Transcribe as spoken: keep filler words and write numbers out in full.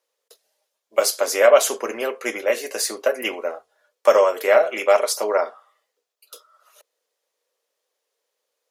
Vespasià va suprimir el privilegi de ciutat lliure, però Adrià l'hi va restaurar.